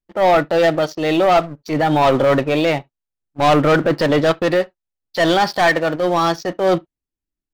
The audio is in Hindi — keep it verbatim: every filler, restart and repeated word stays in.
तो ऑटो या बस ले लो आप सीधा मॉल रोड के लिए। मॉल रोड पे चले जाओ, फिर चलना स्टार्ट कर दो वहां से। तो